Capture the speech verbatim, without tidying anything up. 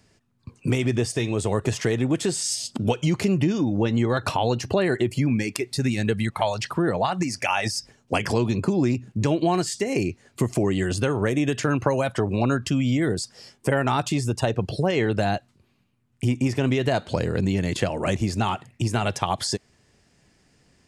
maybe this thing was orchestrated, which is what you can do when you're a college player if you make it to the end of your college career. A lot of these guys, like Logan Cooley, don't want to stay for four years. They're ready to turn pro after one or two years. Farinacci's the type of player that he, he's going to be a depth player in the N H L, right? He's not. He's not a top six.